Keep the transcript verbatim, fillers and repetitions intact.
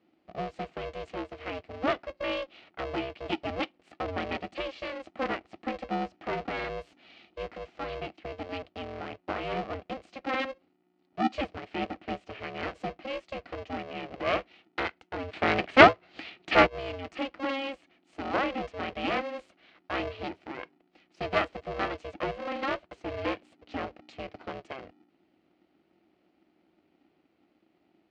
Also find details of how you can work with me and where you can get the links of my meditations, products, printables, programs. You can find it through the link in my bio on Instagram, which is my favourite place to hang out, so please do come join me over there at I'm Fran Excel. Tag me in your takeaways, slide into my D Ms. I'm here for it. So that's the formalities over, my love, so let's jump to the content.